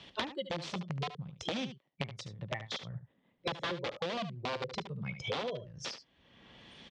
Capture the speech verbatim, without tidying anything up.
"I could do something with my teeth," answered the bachelor, "if they were only where the tip of my tail is."